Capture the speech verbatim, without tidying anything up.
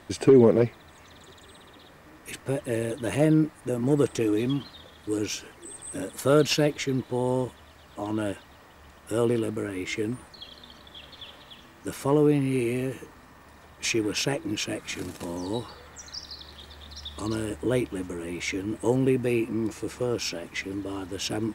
There's two, weren't they? His, uh, the hen, the mother to him, was uh, third section paw on a early liberation. The following year, she was second section paw on a late liberation, only beaten for first section by the seventh